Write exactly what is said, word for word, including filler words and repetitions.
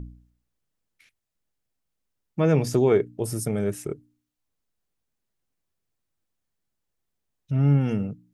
まあでもすごいおすすめです。うん。